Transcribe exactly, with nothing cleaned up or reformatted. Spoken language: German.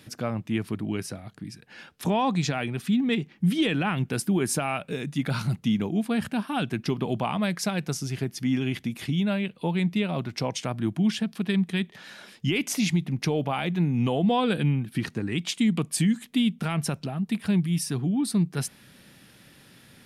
Garantie von den U S A angewiesen. Die Frage ist eigentlich vielmehr, wie lange dass die U S A äh, die Garantie noch aufrechterhalten. Schon der Obama hat gesagt, dass er sich jetzt will Richtung China orientieren. Auch der George W. Bush hat von dem geredet. Jetzt ist mit dem Joe Biden nochmal ein, vielleicht der letzte überzeugte Transatlantiker im Weißen Haus und das